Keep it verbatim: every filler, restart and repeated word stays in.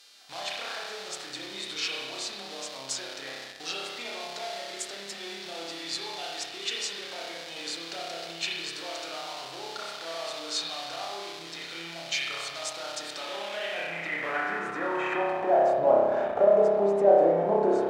Матч проходил на стадионе из Душан восемь в областном центре. Уже в первом тайме представители элитного дивизиона обеспечили себе победный результат. Отмечались дважды Роман Волков, поразился Надау и Дмитрий Хлемончиков. На старте второго тайма Дмитрий Бородин сделал счет пять ноль. Правда, спустя две минуты